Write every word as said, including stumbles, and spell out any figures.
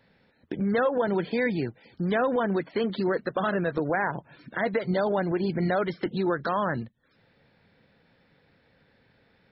But no one would hear you. No one would think you were at the bottom of a well. I bet no one would even notice that you were gone.